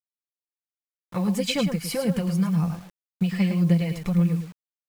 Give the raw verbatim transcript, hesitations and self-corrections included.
А вот зачем ты все это узнавала? Михаил ударяет по рулю.